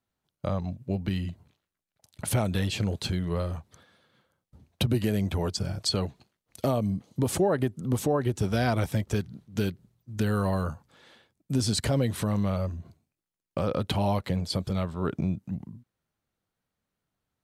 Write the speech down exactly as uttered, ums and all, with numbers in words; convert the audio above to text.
um, will be foundational to uh, to beginning towards that. So um, before I get before I get to that, I think that that there are. This is coming from a, a, a talk and something I've written